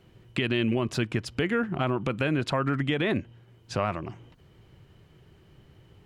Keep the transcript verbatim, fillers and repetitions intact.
get in once it gets bigger. I don't, but then it's harder to get in. So I don't know.